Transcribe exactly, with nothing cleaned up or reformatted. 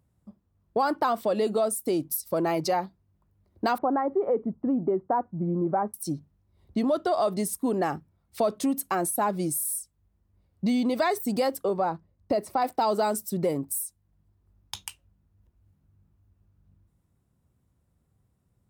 One town for Lagos State for Naija. Na for nineteen eighty-three they start the university. The motto of the school na for truth and service. The university gets over thirty-five thousand students.